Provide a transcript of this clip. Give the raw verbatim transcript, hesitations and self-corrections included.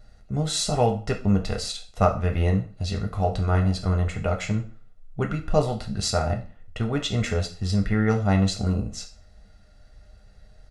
The most subtle diplomatist, thought Vivian, as he recalled to mind his own introduction, would be puzzled to decide to which interest His Imperial Highness leans.